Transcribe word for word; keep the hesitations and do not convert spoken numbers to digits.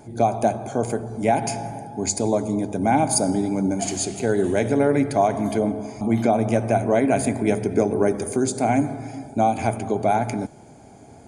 got that perfect yet. We're still looking at the maps. I'm meeting with Minister Sekeria regularly, talking to him. We've got to get that right. I think we have to build it right the first time, not have to go back and